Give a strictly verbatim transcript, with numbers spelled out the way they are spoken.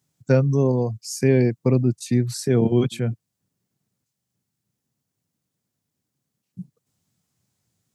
Tentando ser produtivo, ser útil.